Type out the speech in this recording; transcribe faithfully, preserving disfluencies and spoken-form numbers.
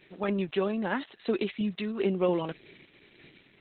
when you join us. So if you do enroll on a